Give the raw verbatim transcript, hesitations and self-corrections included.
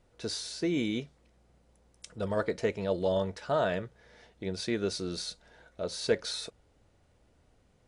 to see the market taking a long time. You can see this is a six